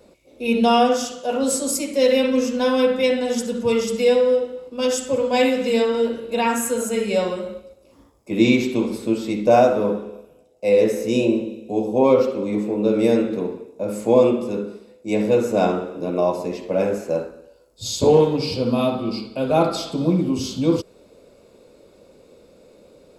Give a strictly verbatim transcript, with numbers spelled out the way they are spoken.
E nós ressuscitaremos não apenas depois dele, mas por meio dele, graças a ele. Cristo ressuscitado é assim o rosto e o fundamento, a fonte e a razão da nossa esperança. Somos chamados a dar testemunho do Senhor